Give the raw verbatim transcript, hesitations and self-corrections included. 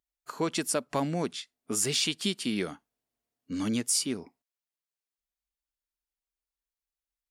Хочется помочь, защитить ее, но нет сил.